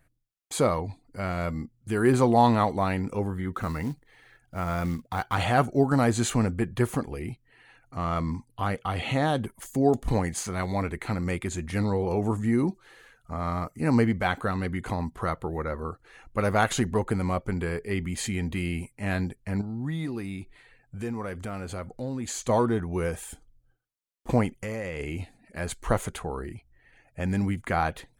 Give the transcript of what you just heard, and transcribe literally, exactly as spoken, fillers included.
So um, there is a long outline overview coming. Um, I, I have organized this one a bit differently. Um, I, I had four points that I wanted to kind of make as a general overview. Uh, you know, maybe background, maybe you call them prep or whatever. But I've actually broken them up into A, B, C, and D. And and really, then what I've done is I've only started with point A as prefatory. And then we've got